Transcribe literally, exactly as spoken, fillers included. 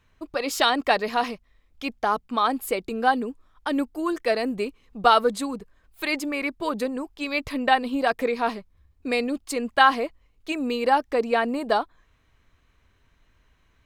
ਪਰੇਸ਼ਾਨ ਕਰ ਰਿਹਾ ਹੈ ਕੀ ਤਾਪਮਾਨ ਸੈਟਿੰਗਾਂ ਨੂੰ ਅਨੁਕੂਲ ਕਰਨ ਦੇ ਬਾਵਜੂਦ ਫਰਿੱਜ ਮੇਰੇ ਭੋਜਨ ਨੂੰ ਕਿਵੇਂ ਠੰਡਾ ਨਹੀਂ ਰੱਖ ਰਿਹਾ ਹੈ। ਮੈਨੂੰ ਚਿੰਤਾ ਹੈ ਕੀ ਮੇਰਾ ਕਰਿਆਨੇ ਦਾ